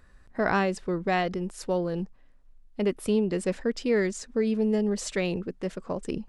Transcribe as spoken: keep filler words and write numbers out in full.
Her eyes were red and swollen, and it seemed as if her tears were even then restrained with difficulty.